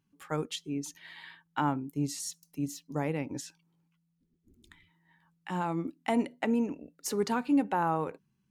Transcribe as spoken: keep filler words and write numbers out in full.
approach these um, these these writings. Um, and I mean, so we're talking about